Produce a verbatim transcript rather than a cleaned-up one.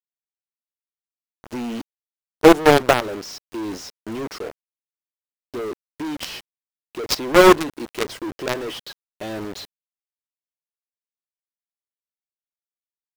the overall balance is neutral. The beach gets eroded, it gets replenished, and